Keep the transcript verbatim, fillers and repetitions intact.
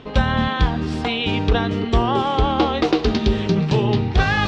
Pra nós.